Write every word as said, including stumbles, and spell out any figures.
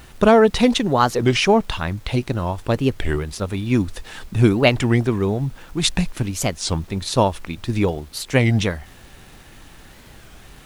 but our attention was in a short time taken off by the appearance of a youth, who, entering the room, respectfully said something softly to the old stranger.